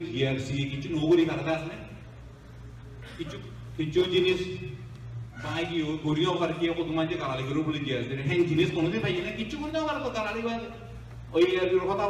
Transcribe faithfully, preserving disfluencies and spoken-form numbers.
G nobody Kichu jenis baik yo, guriyo karki aku tuh manja kalali guru beli jas. Jadi hen jenis kono tuh bayi na kichu kono tuh kalau kalali banget. Oh iya di kota